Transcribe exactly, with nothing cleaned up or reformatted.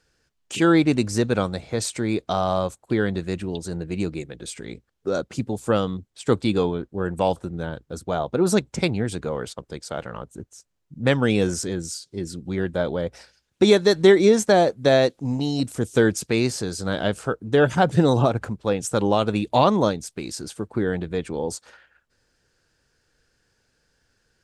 curated exhibit on the history of queer individuals in the video game industry. Uh, people from Stroked Ego were involved in that as well, but it was like ten years ago or something. So I don't know. It's, it's memory is is is weird that way. But yeah, that there is that that need for third spaces, and I, I've heard there have been a lot of complaints that a lot of the online spaces for queer individuals